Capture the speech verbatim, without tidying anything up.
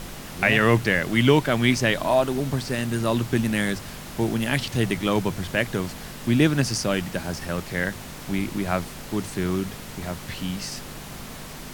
Yeah. And you're up there. We look and we say, oh, the one percent is all the billionaires. But when you actually take the global perspective, we live in a society that has healthcare. We, we have good food. We have peace.